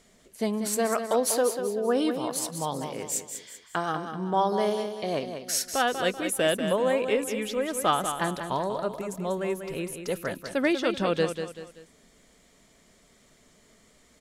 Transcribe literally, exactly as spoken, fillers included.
things that are also huevos moles, um, mole eggs. But like we said, mole is usually a sauce, and all of these moles taste different. The ratio told us